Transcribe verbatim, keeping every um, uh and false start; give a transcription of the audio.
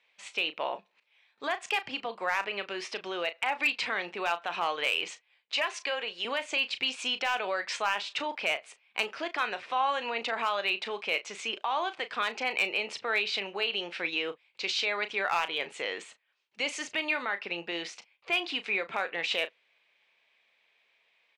staple. Let's get people grabbing a boost of blue at every turn throughout the holidays. Just go to ushbc.org slash toolkits and click on the Fall and Winter Holiday Toolkit to see all of the content and inspiration waiting for you to share with your audiences. This has been your Marketing Boost. Thank you for your partnership.